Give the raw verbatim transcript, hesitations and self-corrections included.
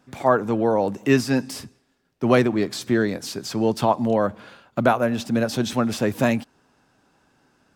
part of the world isn't the way that we experience it. So we'll talk more about that in just a minute. So I just wanted to say thank you.